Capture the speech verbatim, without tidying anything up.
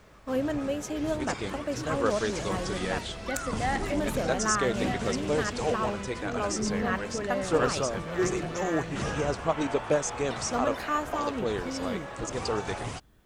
เฮ้ยมันไม่ใช่เรื่องแบบต้องไปเช่ารถหรืออะไรแบบที่มันเสียเวลาเนี่ยนัดเราเรานัดคนละเท่าไหร่แล้วมันค่าซ่อมอีก